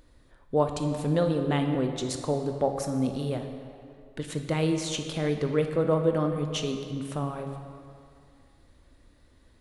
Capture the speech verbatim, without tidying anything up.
what in familiar language is called a box on the ear, but for days she carried the record of it on her cheek in five.